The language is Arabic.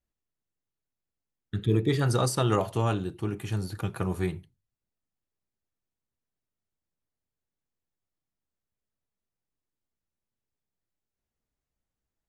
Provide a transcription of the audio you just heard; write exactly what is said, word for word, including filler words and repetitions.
انتوا اللوكيشنز اصلا اللي رحتوها، التو لوكيشنز دي كان- كانوا فين؟